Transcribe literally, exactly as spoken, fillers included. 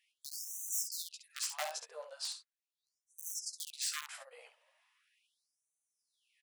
Last illness. For me.